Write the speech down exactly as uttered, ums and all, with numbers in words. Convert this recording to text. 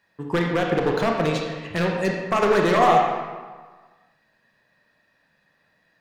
great reputable companies, and, and by the way, they are